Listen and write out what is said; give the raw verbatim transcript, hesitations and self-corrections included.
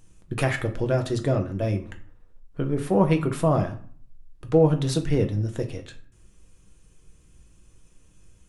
Lukashka pulled out his gun and aimed, but before he could fire, the boar had disappeared in the thicket.